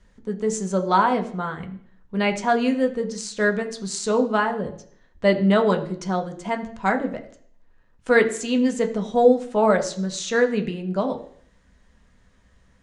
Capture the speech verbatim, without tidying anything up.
that this is a lie of mine when I tell you that the disturbance was so violent that no one could tell the tenth part of it, for it seemed as if the whole forest must surely be engulfed.